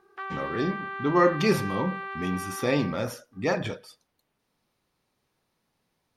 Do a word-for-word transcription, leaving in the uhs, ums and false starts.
The word "gizmo" means the same as "gadget".